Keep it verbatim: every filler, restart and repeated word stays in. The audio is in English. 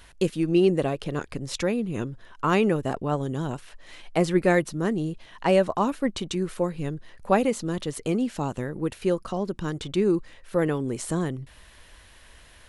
If you mean that I cannot constrain him, I know that well enough. As regards money, I have offered to do for him quite as much as any father would feel called upon to do for an only son."